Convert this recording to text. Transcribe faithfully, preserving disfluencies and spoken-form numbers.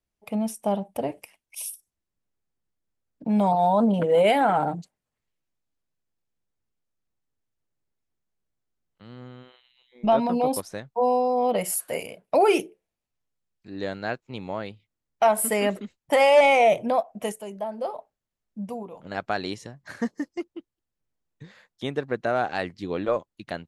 que en Star Trek. No, ni idea. Mm, yo tampoco Vámonos sé. por este. ¡Uy! Leonard Nimoy. Acerté. No, te estoy dando duro. Una paliza. ¿Quién interpretaba al gigoló y cantante